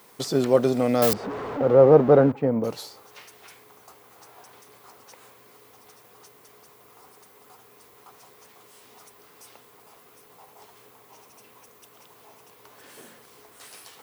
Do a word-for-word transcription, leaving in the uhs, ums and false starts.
This is what is known as reverberant chambers.